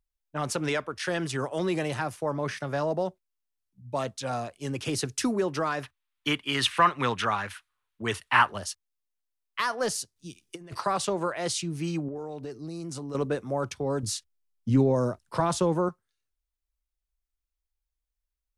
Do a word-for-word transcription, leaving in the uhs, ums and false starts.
Now, on some of the upper trims, you're only going to have four motion available. But uh, in the case of two-wheel drive, it is front-wheel drive with Atlas. Atlas, in the crossover S U V world, it leans a little bit more towards your crossover.